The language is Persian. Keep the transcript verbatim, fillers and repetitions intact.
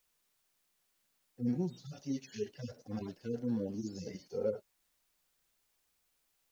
امروز وقتی یک شرکت عملکرد مالی ضعیف داره